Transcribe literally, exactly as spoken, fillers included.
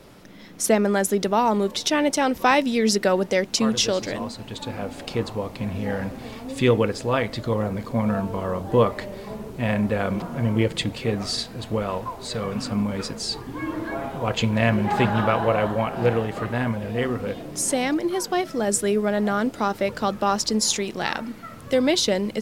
Sam and Leslie Duvall moved to Chinatown five years ago with their two Part of children. This is also just to have kids walk in here and feel what it's like to go around the corner and borrow a book. And um, I mean, we have two kids as well, so in some ways it's watching them and thinking about what I want literally for them in their neighborhood. Sam and his wife Leslie run a nonprofit called Boston Street Lab. Their mission is